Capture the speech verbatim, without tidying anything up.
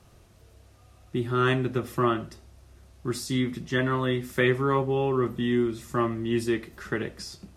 Behind the Front received generally favorable reviews from music critics.